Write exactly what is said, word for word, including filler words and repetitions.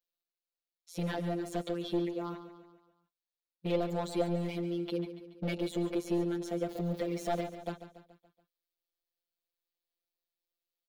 Sinä yönä satoi hiljaa. Vielä vuosia myöhemminkin Megi sulki silmänsä ja kuunteli sadetta.